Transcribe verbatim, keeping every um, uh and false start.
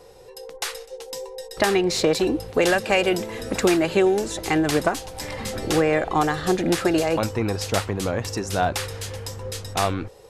Stunning setting. We're located between the hills and the river. We're on one hundred twenty acres. One thing that struck me the most is that um,